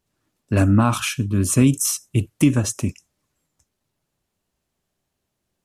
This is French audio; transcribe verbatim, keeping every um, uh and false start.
La marche de Zeitz est dévastée.